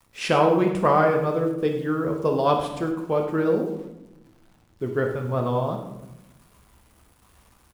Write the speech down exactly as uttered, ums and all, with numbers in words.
Shall we try another figure of the lobster quadrille? The Griffin went on.